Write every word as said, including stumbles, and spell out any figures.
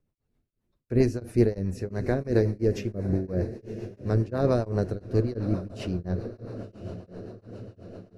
Presa a Firenze una camera in via Cimabue, mangiava a una trattoria lì vicina.